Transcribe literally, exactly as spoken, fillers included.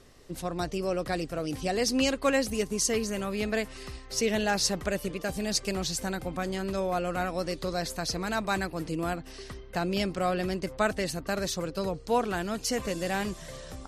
Informativo local y provincial. Es miércoles dieciséis de noviembre. Siguen las precipitaciones que nos están acompañando a lo largo de toda esta semana. Van a continuar también probablemente parte de esta tarde, sobre todo por la noche. Tenderán